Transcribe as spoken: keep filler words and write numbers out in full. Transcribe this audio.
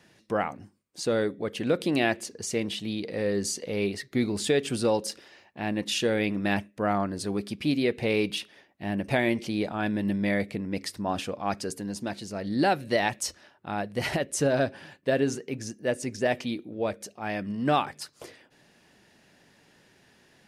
brown. So what you're looking at essentially is a Google search result, and it's showing Matt Brown as a Wikipedia page. And apparently I'm an American mixed martial artist. And as much as I love that, uh, that uh, that is ex- that's exactly what I am not.